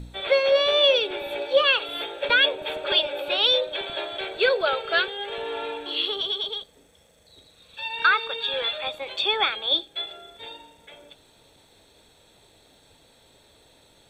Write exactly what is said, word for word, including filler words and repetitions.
Balloons! Yes! Thanks, Quincy. You're welcome. I've got you a present too, Annie.